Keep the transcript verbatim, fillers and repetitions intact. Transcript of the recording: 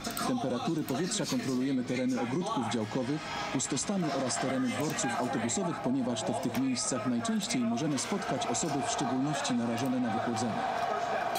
Temperatury powietrza kontrolujemy tereny ogródków działkowych, pustostany oraz tereny dworców autobusowych, ponieważ to w tych miejscach najczęściej możemy spotkać osoby w szczególności narażone na wychłodzenie.